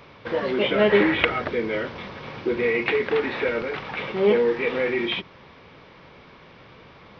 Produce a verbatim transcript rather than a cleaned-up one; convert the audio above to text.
We shot ready. two shots in there with the A K forty-seven, okay. And we're getting ready to shoot.